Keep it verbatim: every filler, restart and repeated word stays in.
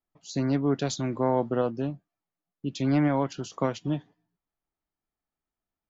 "Czy nie był czasem gołobrody i czy nie miał oczu skośnych?"